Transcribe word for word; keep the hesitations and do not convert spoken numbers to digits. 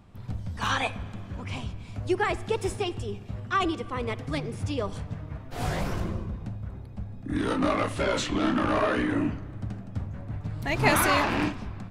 Got it. Okay, you guys get to safety. I need to find that flint and steel. You're not a fast learner, are you? Hi, Cassie.